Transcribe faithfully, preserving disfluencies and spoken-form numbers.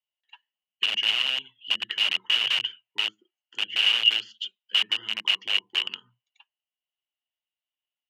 In Germany he became acquainted with the geologist Abraham Gottlob Burne.